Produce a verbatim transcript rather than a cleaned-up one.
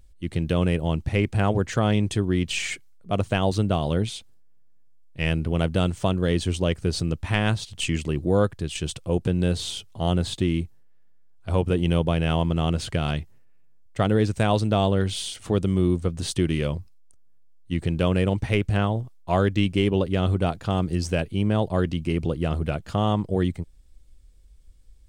You can donate on PayPal. We're trying to reach about one thousand dollars. And when I've done fundraisers like this in the past, it's usually worked. It's just openness, honesty. I hope that you know by now I'm an honest guy. Trying to raise one thousand dollars for the move of the studio. You can donate on PayPal. r d gable at yahoo dot com is that email, r d gable at yahoo dot com, or you can